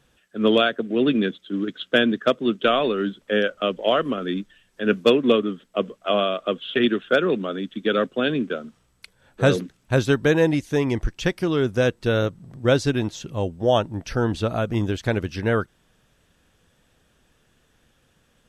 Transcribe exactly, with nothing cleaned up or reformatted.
and the lack of willingness to expend a couple of dollars uh, of our money and a boatload of of, uh, of state or federal money to get our planning done. Has so, has there been anything in particular that uh, residents uh, want in terms of, I mean, there's kind of a generic